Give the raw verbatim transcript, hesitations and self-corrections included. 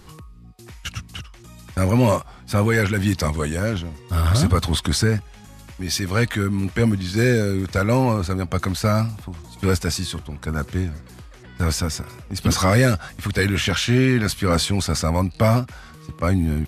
C'est vraiment un, c'est un voyage, la vie est un voyage. Uh-huh. Je sais pas trop ce que c'est. Mais c'est vrai que mon père me disait, euh, le talent, ça vient pas comme ça. Faut, si tu restes assis sur ton canapé, ça, ça, ça, il se passera rien. Il faut que tu ailles le chercher. L'inspiration, ça s'invente pas. C'est pas une,